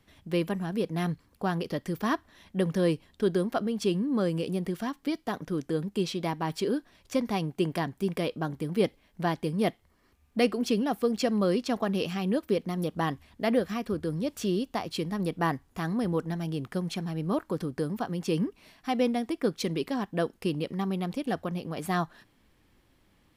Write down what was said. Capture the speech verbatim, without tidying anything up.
về văn hóa Việt Nam qua nghệ thuật thư pháp. Đồng thời, Thủ tướng Phạm Minh Chính mời nghệ nhân thư pháp viết tặng Thủ tướng Kishida ba chữ chân thành, tình cảm, tin cậy bằng tiếng Việt và tiếng Nhật. Đây cũng chính là phương châm mới trong quan hệ hai nước Việt Nam-Nhật Bản đã được hai thủ tướng nhất trí tại chuyến thăm Nhật Bản tháng mười một năm hai nghìn không trăm hai mươi mốt của Thủ tướng Phạm Minh Chính. Hai bên đang tích cực chuẩn bị các hoạt động kỷ niệm năm mươi năm thiết lập quan hệ ngoại giao